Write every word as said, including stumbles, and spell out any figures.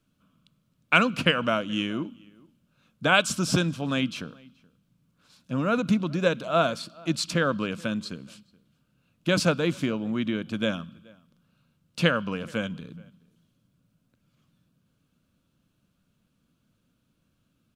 I don't care about you. That's the sinful nature. And when other people do that to us, it's terribly offensive. Guess how they feel when we do it to them? Terribly offended.